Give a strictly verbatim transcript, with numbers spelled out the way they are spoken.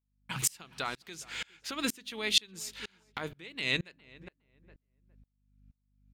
sometimes, because some of the situations I've been in,